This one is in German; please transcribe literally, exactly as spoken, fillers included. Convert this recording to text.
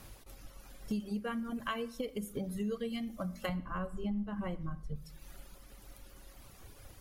Die Libanon-Eiche ist in Syrien und Kleinasien beheimatet.